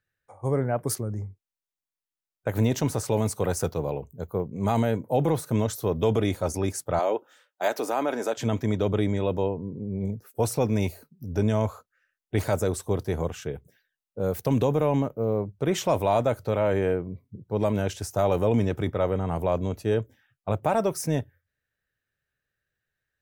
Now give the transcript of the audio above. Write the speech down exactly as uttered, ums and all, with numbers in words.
hovorili naposledy? Tak v niečom sa Slovensko resetovalo. Ako máme obrovské množstvo dobrých a zlých správ a ja to zámerne začínam tými dobrými, lebo v posledných dňoch prichádzajú skôr tie horšie. V tom dobrom prišla vláda, ktorá je podľa mňa ešte stále veľmi nepripravená na vládnutie, ale paradoxne